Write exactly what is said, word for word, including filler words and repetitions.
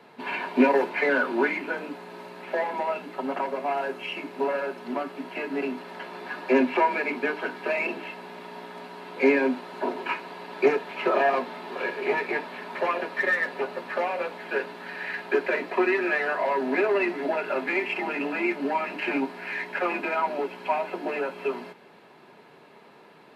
No apparent reason. Formalin, formaldehyde, sheep blood, monkey kidney, and so many different things. And it's, uh, it, it's quite apparent that the products that, that they put in there are really what eventually lead one to come down with possibly a